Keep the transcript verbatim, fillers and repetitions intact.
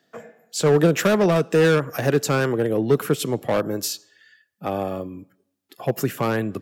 So we're going to travel out there ahead of time. We're going to go look for some apartments, um, hopefully find the